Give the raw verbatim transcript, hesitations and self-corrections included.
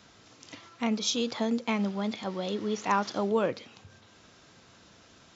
And she turned and went away without a word.